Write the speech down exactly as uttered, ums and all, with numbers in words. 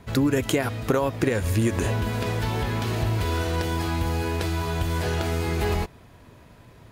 Cultura que é a própria vida.